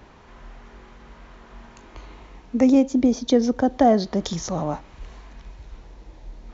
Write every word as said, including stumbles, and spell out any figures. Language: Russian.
да я тебя сейчас закатаю за такие слова